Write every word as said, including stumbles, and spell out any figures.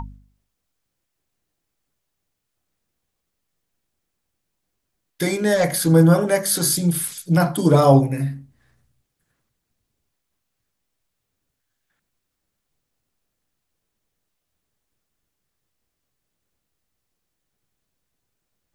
Tem nexo, mas não é um nexo assim f- natural, né?